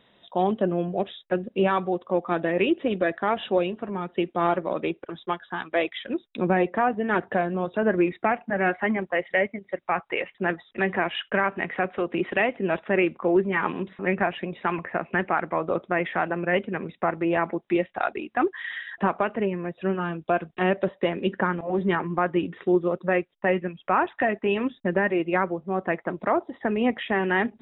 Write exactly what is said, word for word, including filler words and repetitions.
konta numurs, tad jābūt kaut kādai rīcībai, kā šo informāciju pārvaldīt pirms maksājuma veikšanas. Vai kā zināt, ka no sadarbības partnerā saņemtais rēķins ir patiess, nevis vienkārši krāpnieks atsūtīs rēķinu ar cerību, ka uzņēmums vienkārši viņu samaksās nepārbaudot, vai šādam rēķinam vispār bija jābūt piestādītam. Tāpat arī, ja mēs runājam par e-pastiem, it kā no uzņēmuma vadības lūdzot veikt steidzamus pārskaitījumus, tad arī ir jābūt noteiktam procesam iekšēnē,